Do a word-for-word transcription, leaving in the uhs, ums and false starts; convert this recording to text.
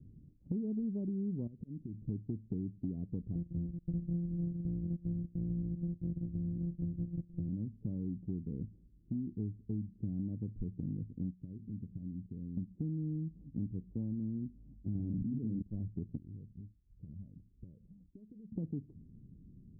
Hey everybody, welcome to Take the Stage, the Opera Podcast. My name is Charlie Gruber. She is a jam of a person with insight into finding joy in singing, in performing, and even in practicing, which is kind of hard. But welcome to discuss